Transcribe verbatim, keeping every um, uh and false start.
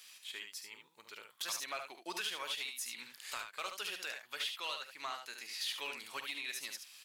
Šejícím? Udr... Přesně, Marku, udržovačejícím. Tak. Protože to je ve škole, taky máte ty školní hodiny, kde si něco